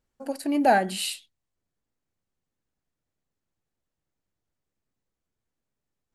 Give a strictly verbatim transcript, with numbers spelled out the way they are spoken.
oportunidades.